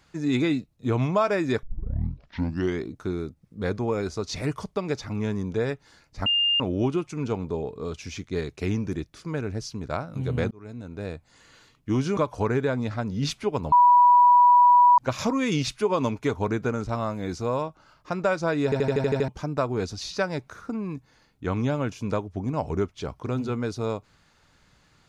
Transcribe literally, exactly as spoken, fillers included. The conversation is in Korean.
이게 연말에 이제 쪽에 그 매도에서 제일 컸던 게 작년인데 작년 오조쯤 정도 주식에 개인들이 투매를 했습니다. 그러니까 음. 매도를 했는데 요즘과 거래량이 한 이십조가 넘. 그러니까 하루에 이십조가 넘게 거래되는 상황에서 한 달 사이에 판다고 해서 시장에 큰 영향을 준다고 보기는 어렵죠. 그런 점에서